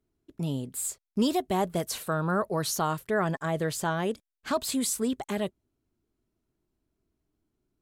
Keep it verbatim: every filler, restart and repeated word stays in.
needs. Need a bed that's firmer or softer on either side? Helps you sleep at a